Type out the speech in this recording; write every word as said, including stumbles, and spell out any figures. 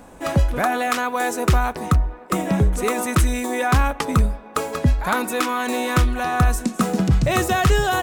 Berlin, I wear say papi. C C T, we are happy. Counting money and blessings. It's a do